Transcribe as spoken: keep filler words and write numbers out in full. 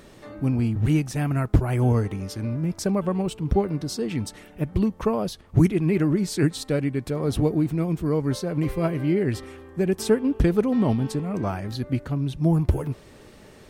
when we re-examine our priorities and make some of our most important decisions. At Blue Cross, we didn't need a research study to tell us what we've known for over seventy-five years, that at certain pivotal moments in our lives, it becomes more important